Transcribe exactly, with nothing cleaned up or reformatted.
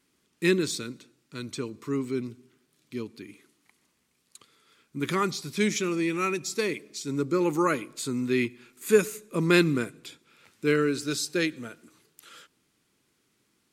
innocent until proven guilty. And the Constitution of the United States and the Bill of Rights and the Fifth Amendment, there is this statement: